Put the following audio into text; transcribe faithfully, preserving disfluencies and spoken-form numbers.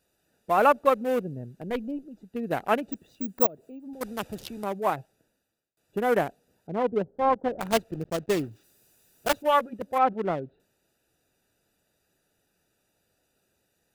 But I love God more than them, and they need me to do that. I need to pursue God even more than I pursue my wife. Do you know that? And I'll be a far greater husband if I do. That's why I read the Bible loads.